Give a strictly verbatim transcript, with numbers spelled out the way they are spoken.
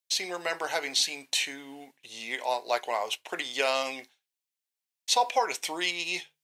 seem to remember having seen two, year, like when I was pretty young. Saw part of three